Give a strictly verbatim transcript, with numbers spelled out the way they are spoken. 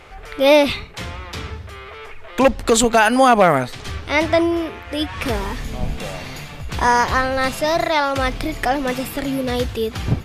Oke. Klub kesukaanmu apa, Mas? Nonton tiga. Oke. Uh, Al Nassr, Real Madrid, kalau Manchester United.